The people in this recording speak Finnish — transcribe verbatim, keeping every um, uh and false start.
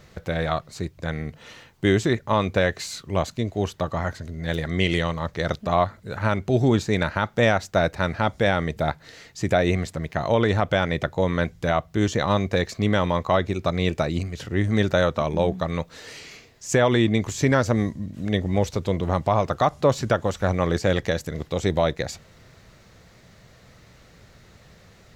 ja sitten pyysi anteeksi, laskin kuusisataakahdeksankymmentäneljä miljoonaa kertaa. Hän puhui siinä häpeästä, että hän häpeää mitä, sitä ihmistä, mikä oli, häpeää niitä kommentteja, pyysi anteeksi nimenomaan kaikilta niiltä ihmisryhmiltä, joita on loukannut. Se oli niin kuin sinänsä, niin kuin musta tuntui vähän pahalta katsoa sitä, koska hän oli selkeästi niin kuin tosi vaikeassa